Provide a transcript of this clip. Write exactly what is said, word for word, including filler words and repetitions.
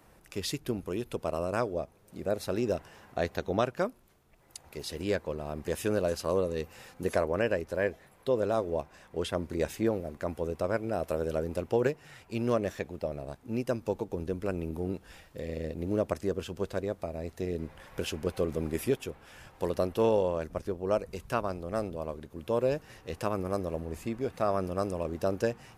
que existe un proyecto para dar agua y dar salida a esta comarca, que sería con la ampliación de la desaladora de, de Carbonera y traer todo el agua o esa ampliación al campo de Taberna a través de la venta al pobre, y no han ejecutado nada, ni tampoco contemplan ningún eh, ninguna partida presupuestaria para este presupuesto del dos mil dieciocho. Por lo tanto, el Partido Popular está abandonando a los agricultores, está abandonando a los municipios, está abandonando a los habitantes